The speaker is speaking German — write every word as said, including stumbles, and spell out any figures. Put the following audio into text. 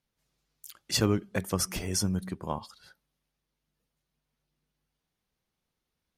Ich habe etwas Käse mitgebracht.